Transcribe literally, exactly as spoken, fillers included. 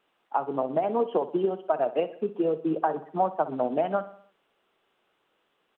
αγνωμένους, ο οποίος παραδέχθηκε ότι αριθμός αγνωμένων